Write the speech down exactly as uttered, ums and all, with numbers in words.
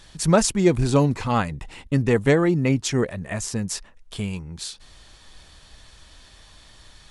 must be of his own kind, in their very nature and essence, kings.